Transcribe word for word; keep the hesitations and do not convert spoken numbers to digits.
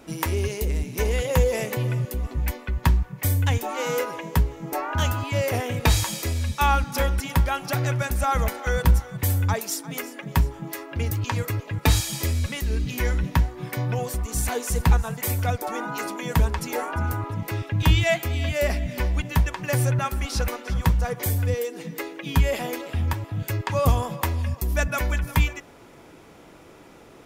All thirteen ganja heavens are of earth. I spin mid-ear, middle ear. Most decisive analytical twin is wear and tear. Yeah, yeah. Within the blessed ambition of the youth I prevail. Yeah. Whoa. Fed up with feeding.